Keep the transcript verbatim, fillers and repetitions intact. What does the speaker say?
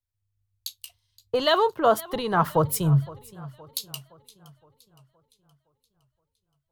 eleven plus three na fourteen.